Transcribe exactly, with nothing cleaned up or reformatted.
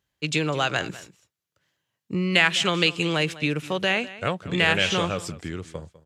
June eleventh. National Making Life Beautiful Day. Okay. National, National House of Beautiful.